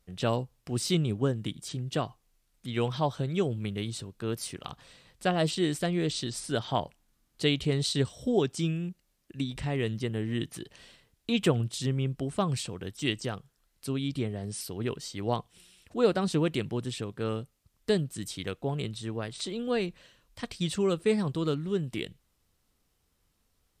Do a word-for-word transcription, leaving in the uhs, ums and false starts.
本招不信你问李清照，李荣浩很有名的一首歌曲啦。再来是三月十四号，这一天是霍金离开人间的日子。一种执迷不放手的倔强，足以点燃所有希望。我有当时会点播这首歌邓紫棋的《光年之外》，是因为他提出了非常多的论点，